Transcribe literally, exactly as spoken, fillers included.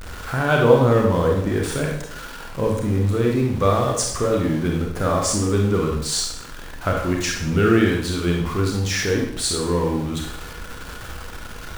had on her mind the effect of the invading bard's prelude in the castle of indolence, at which myriads of imprisoned shapes arose.